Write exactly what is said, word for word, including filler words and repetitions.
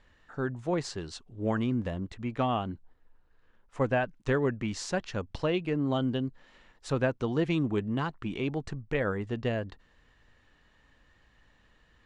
heard voices warning them to be gone, for that there would be such a plague in London, so that the living would not be able to bury the dead.